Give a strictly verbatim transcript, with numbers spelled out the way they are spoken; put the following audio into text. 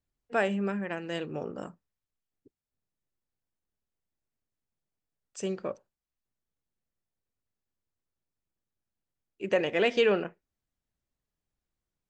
País más grande del mundo. Cinco. Y tenés que elegir uno.